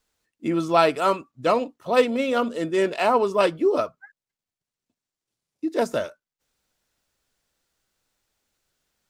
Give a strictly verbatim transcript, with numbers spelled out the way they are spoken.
He was like, um, don't play me. Um, and then Al was like, you up. You just a